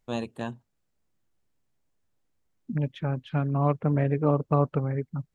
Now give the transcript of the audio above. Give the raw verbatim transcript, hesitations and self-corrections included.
America. अच्छा अच्छा, north America और साउथ अमेरिका।